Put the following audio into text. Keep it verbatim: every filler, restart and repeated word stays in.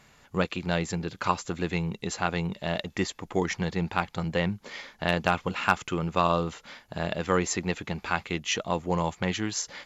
recognising that the cost of living is having uh, a disproportionate impact on them. Uh, that will have to involve uh, a very significant package of one-off measures.